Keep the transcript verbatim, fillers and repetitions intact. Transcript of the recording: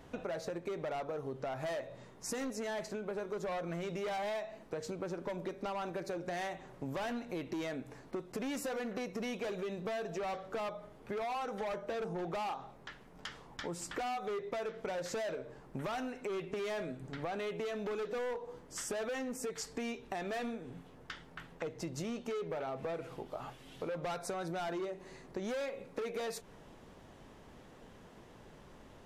Pressure के बराबर होता है। सिंस यहां एक्सटर्नल प्रेशर कुछ और नहीं दिया है तो एक्सटर्नल प्रेशर को हम कितना मानकर चलते हैं, वन एटी एम। तो तीन सौ तिहत्तर केल्विन पर जो आपका प्योर वाटर होगा उसका vapour pressure one eighty M, one eighty M बोले तो सात सौ साठ एम एम एच जी के बराबर होगा। बोलो बात समझ में आ रही है। तो ये ट्रिक है।